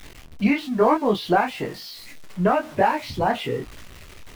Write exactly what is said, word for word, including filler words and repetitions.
Use normal slashes, not backslashes.